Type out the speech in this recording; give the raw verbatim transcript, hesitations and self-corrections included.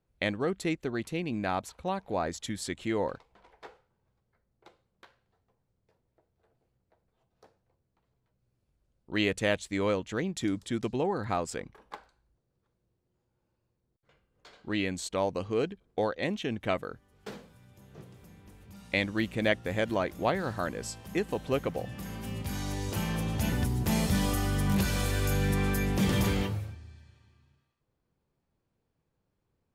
and rotate the retaining knobs clockwise to secure. Reattach the oil drain tube to the blower housing. Reinstall the hood or engine cover. And reconnect the headlight wire harness if applicable.